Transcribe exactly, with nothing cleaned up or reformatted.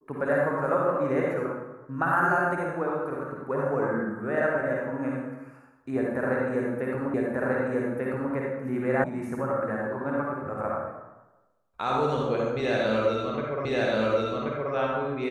tú peleas contra el otro, y de hecho, más adelante en el juego, creo que tú puedes volver a pelear con él, y él te, re, y él te, como, y él te, re, y él te como que libera y dice, bueno, pelear con él para que tú lo atrapes. Ah, bueno, pues mira, la verdad no recordaba, mira, la verdad no recordaba muy bien